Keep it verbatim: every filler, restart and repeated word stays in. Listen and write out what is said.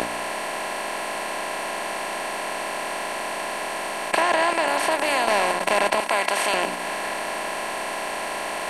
Caramba, eu não sabia não, que era tão perto assim.